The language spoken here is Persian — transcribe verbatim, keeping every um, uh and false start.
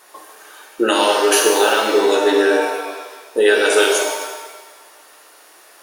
ناهار با شوهرم دوبار بگیره و یه غذای خوب.